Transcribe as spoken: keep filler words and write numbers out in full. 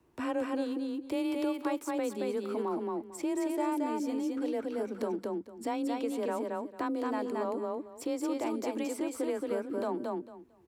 भारतनि टेरिड'फाइट्स बायदि रोखोमाव सेरोजा नैजिनै फोलेरफोर दं, जायनि गेजेराव तामिलनाडुआव सेजौ दाइनजिब्रैसो फोलेरफोर दं।